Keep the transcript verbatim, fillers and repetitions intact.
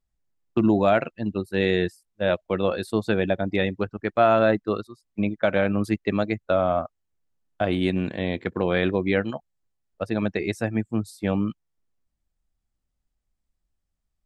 tu lugar, entonces, de acuerdo a eso se ve la cantidad de impuestos que paga y todo eso se tiene que cargar en un sistema que está ahí en eh, que provee el gobierno. Básicamente esa es mi función